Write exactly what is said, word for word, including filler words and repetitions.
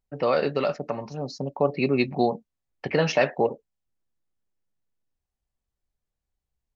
انت يفضل واقف في تمنتاشر مستني الكوره تجيله يجيب جون. انت كده مش لعيب كوره.